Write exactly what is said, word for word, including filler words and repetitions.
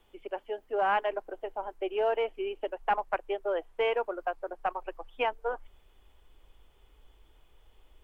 participación ciudadana en los procesos anteriores y dice no estamos partiendo de cero, por lo tanto lo estamos recogiendo.